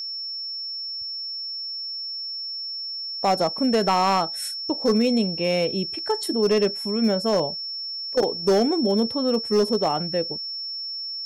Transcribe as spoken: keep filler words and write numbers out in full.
맞아. 근데 나 또 고민인 게 이 피카츄 노래를 부르면서 또 너무 모노톤으로 불러서도 안 되고